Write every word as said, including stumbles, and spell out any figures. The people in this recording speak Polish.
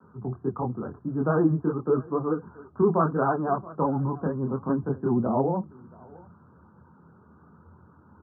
funkcję kompleks. I wydaje mi się, że to jest trochę próba grania w tą nutę nie do końca się udało.